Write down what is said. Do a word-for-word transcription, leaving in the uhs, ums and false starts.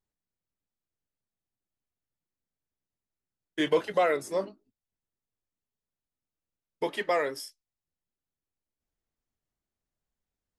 Sí, Bucky Barnes, ¿no? Bucky Barnes.